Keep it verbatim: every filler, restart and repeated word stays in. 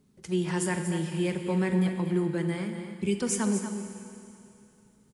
Tvých hazardných hier pomerne obľúbené, preto sa mu